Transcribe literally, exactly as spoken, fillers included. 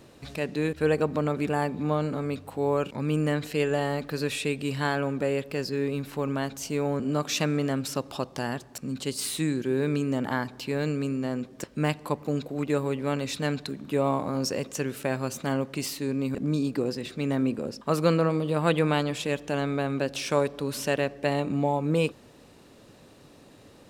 Kedő, főleg abban a világban, amikor a mindenféle közösségi hálón beérkező információnak semmi nem szab határt. Nincs egy szűrő, minden átjön, mindent megkapunk úgy, ahogy van, és nem tudja az egyszerű felhasználó kiszűrni, hogy mi igaz és mi nem igaz. Azt gondolom, hogy a hagyományos értelemben vett sajtó szerepe ma még